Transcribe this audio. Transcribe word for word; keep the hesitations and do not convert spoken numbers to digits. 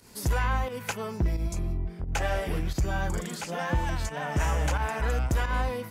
Slide for me, hey. When you slide, when you slide, when you slide, I ride or die